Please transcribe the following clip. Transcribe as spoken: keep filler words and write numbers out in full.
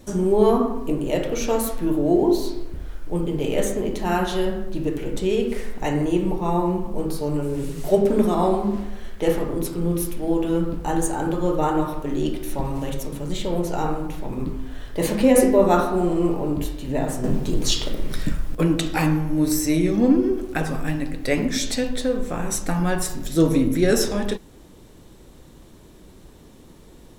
Nur im Erdgeschoss Büros und in der ersten Etage die Bibliothek, einen Nebenraum und so einen Gruppenraum, der von uns genutzt wurde. Alles andere war noch belegt vom Rechts- und Versicherungsamt, vom der Verkehrsüberwachung und diversen Dienststellen. Und ein Museum, also eine Gedenkstätte, war es damals, so wie wir es heute